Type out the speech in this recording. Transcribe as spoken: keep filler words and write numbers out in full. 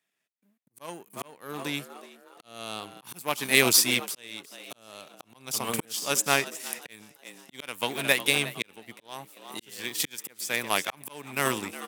Vote, vote early. Um, I was watching A O C play uh, Among Us on Twitch last night, and, and you got to vote in that game. You got to vote people off. She, she just kept saying like, "I'm voting early."